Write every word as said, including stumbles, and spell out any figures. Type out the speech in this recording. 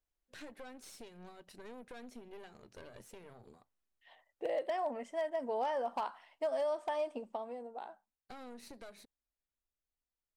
太专情了，只能用专情这两个字来形容了。对，但是我们现在在国外的话，用 A O 三也挺方便的吧？嗯，是的，是。